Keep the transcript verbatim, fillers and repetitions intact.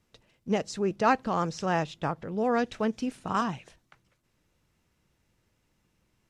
netsuite.com slash Dr. Laura twenty-five.